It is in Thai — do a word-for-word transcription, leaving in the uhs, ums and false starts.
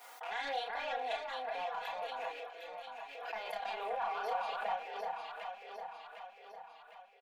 หน้านี้ก็ยังเห็นที่เลยใครจะไปรู้หรอว่าเขาคิดแบบนี้